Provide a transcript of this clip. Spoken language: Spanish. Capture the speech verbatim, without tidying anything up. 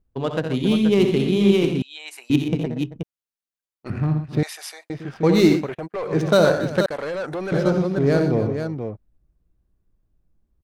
Como hasta seguía y seguía y seguía y seguía. Ujú. Sí, sí, sí. Sí, sí, sí. Oye, por ejemplo, esta, esta carrera, ¿dónde la estás estudiando?